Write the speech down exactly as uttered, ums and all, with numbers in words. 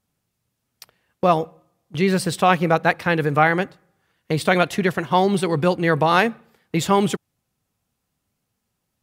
Well, Jesus is talking about that kind of environment. And he's talking about two different homes that were built nearby. These homes